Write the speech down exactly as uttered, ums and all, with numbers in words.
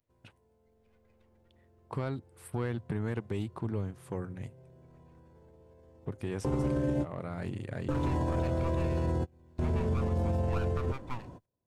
¿Cuál fue el primer vehículo en Fortnite? Porque ya sabes que ahora hay... hay...